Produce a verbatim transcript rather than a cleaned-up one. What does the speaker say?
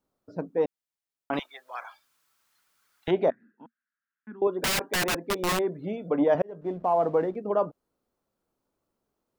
सकते हैं पानी के द्वारा, ठीक है। रोजगार कैरियर के लिए भी बढ़िया है, जब विल पावर बढ़ेगी थोड़ा